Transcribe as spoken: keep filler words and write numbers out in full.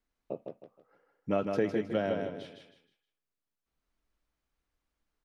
not take advantage